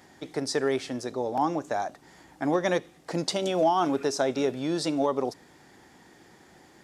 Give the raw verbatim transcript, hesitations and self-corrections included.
considerations that go along with that. And we're going to continue on with this idea of using orbital